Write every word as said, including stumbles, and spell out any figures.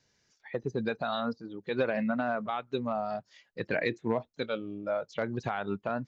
في حته الداتا اناليسز وكده، لان انا بعد ما اترقيت ورحت للتراك بتاع التالنت